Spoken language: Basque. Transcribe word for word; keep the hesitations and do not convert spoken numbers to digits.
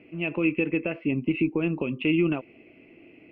Espainiako Ikerketa Zientifikoen Kontseilu Nagusia.